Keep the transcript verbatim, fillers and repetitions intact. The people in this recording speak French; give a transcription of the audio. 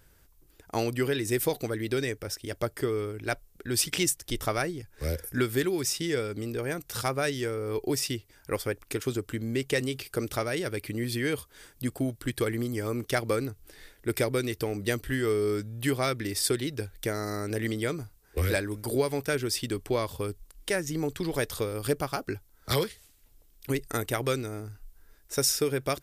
à endurer les efforts qu'on va lui donner, parce qu'il n'y a pas que la, le cycliste qui travaille, ouais. le vélo aussi, euh, mine de rien, travaille euh, aussi. Alors ça va être quelque chose de plus mécanique comme travail, avec une usure, du coup plutôt aluminium, carbone. Le carbone étant bien plus euh, durable et solide qu'un aluminium. Ouais. Il a le gros avantage aussi de pouvoir euh, quasiment toujours être euh, réparable. Ah oui ? Oui, un carbone, euh, ça se répare